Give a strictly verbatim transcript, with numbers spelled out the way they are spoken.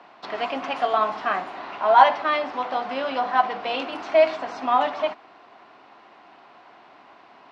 because it can take a long time. A lot of times what they'll do, you'll have the baby ticks, the smaller ticks,